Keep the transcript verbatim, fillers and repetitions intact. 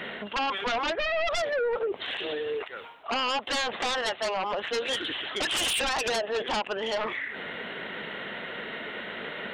Fuck, bro. I'm like, oh, oh, up there inside that thing almost. Let's just drag that to the top of the hill.